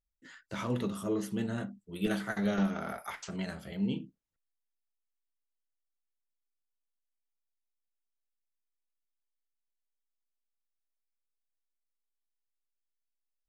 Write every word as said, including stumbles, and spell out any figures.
تحاول تتخلص منها ويجي لك حاجة أحسن منها، فاهمني؟